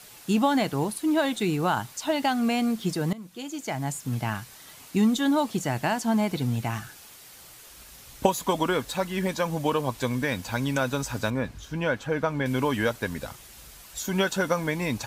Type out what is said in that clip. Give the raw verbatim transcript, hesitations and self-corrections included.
이번에도 순혈주의와 철강맨 기조는 깨지지 않았습니다. 윤준호 기자가 전해드립니다. 포스코그룹 차기 회장 후보로 확정된 장인하 전 사장은 순혈 철강맨으로 요약됩니다. 순혈 철강맨인